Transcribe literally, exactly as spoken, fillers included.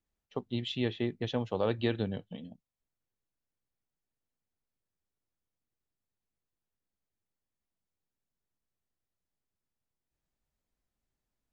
Çok iyi bir şey yaşay yaşamış olarak geri dönüyorsun yani.